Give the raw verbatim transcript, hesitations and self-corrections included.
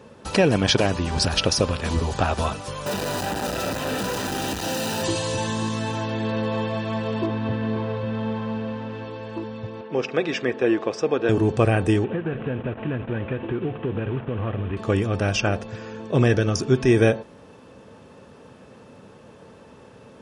Kellemes rádiózást a Szabad Európával! Most megismételjük a Szabad Európa Rádió ezerkilencszázkilencvenkettő. október huszonharmadikai adását, amelyben az öt éve